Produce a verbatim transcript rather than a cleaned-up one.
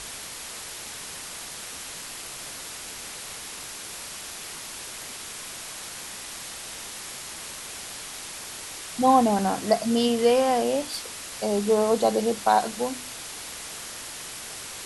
No, no, no. La- mi idea es, eh, yo ya dejé pago